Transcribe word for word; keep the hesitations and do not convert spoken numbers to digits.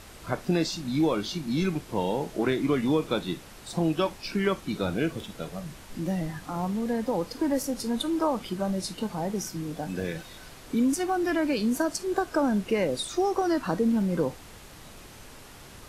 같은 해 십이월 십이일부터 올해 일월 유월까지 성적 출력 기간을 거쳤다고 합니다. 네, 아무래도 어떻게 됐을지는 좀 더 기간을 지켜봐야겠습니다. 네. 임직원들에게 인사청탁과 함께 수억 원을 받은 혐의로